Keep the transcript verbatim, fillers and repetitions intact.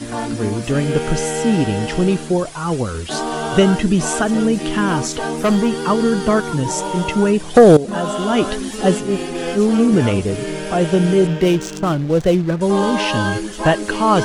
during the preceding twenty-four hours, then to be suddenly cast from the outer darkness into a hole as light as if illuminated by the midday sun was a revelation that caused